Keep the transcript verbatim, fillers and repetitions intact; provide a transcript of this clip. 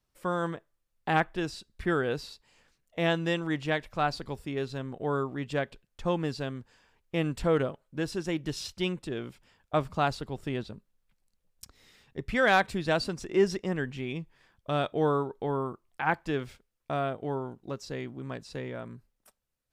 affirm actus purus and then reject classical theism or reject Thomism in toto. This is a distinctive of classical theism. A pure act whose essence is energy, uh, or or active, uh, or let's say we might say um,